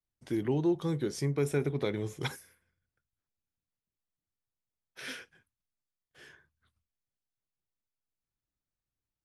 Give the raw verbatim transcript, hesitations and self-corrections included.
で、労働環境心配されたことあります？